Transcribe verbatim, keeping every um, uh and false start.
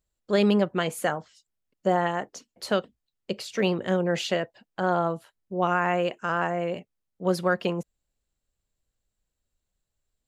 blaming of myself that took extreme ownership of why I was working.